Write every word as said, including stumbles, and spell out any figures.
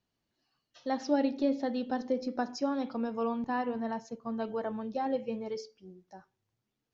La sua richiesta di partecipazione come volontario nella seconda guerra mondiale viene respinta.